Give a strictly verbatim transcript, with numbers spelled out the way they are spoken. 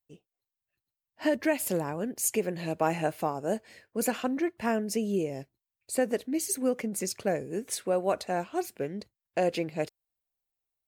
Her dress allowance, given her by her father, was a hundred pounds a year, so that Missus Wilkins's clothes were what her husband, urging her